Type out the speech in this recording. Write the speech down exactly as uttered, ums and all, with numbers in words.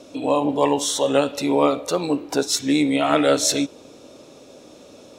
وأفضل الصلاة وأتم التسليم على سيدنا